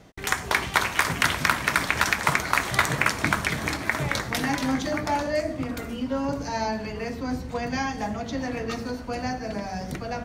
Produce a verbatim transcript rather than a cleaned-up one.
Buenas noches, padres. Bienvenidos al regreso a escuela, la noche de regreso a escuela de la escuela